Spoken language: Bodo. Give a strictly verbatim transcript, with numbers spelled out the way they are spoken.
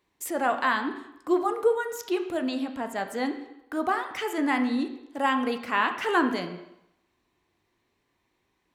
बोसोराव आं गुबुन-गुबुन स्किमफोरनि हेफाजाबजों गोबां खाजोनानि रां रैखा खालामदों।